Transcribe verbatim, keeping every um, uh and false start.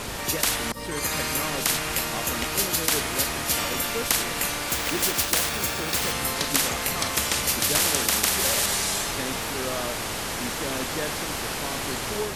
Jet insert technology offering innovative electric-powered switchgear. Visit jet insert technology dot com to download it today. Thanks for uh, these uh, Jetsons for sponsoring tour.